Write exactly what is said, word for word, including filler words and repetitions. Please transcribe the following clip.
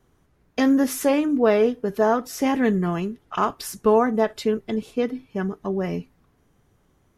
In the same way, without Saturn knowing, Ops bore Neptune and hid him away.